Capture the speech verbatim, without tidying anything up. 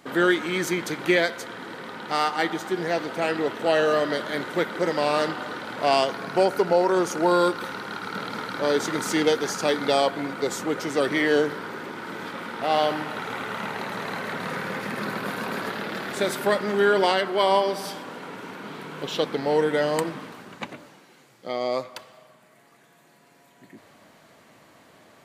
Very easy to get. Uh, I just didn't have the time to acquire them and, and quick put them on. Uh, both the motors work. Uh, as you can see, that this tightened up and the switches are here. Um, it says front and rear live wells. I'll shut the motor down. Uh,